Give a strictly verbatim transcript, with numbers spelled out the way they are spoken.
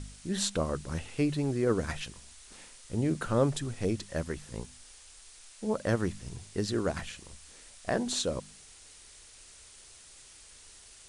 You start by hating the irrational, and you come to hate everything. Well, everything is irrational, and so